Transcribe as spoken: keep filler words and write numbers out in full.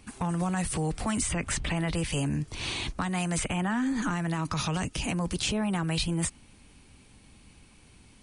on one oh four point six Planet F M. My name is Anna, I'm an alcoholic, and we'll be chairing our meeting this